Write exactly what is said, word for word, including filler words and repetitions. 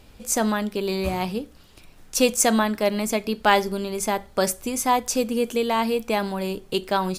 समान केलेले आहे। छेद समान करण्यासाठी पाच गुणिले सात पस्तीस हा छेद घेतलेला आहे, त्यामुळे एकांश